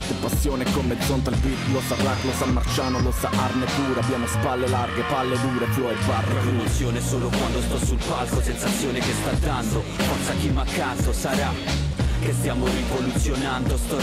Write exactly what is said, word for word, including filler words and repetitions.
Passione come Zonta, il beat lo sa Rack, lo sa Marciano, lo sa Arne pure. Abbiamo spalle larghe, palle dure, flow e barre. Emozione solo quando sto sul palco, sensazione che sta dando forza a chi m'accanto. Sarà che stiamo rivoluzionando, sto